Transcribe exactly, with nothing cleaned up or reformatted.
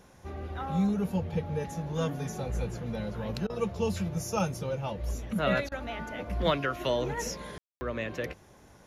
Beautiful picnics and lovely sunsets from there as well. You're a little closer to the sun, so it helps. It's oh, very that's romantic. Wonderful. It's romantic.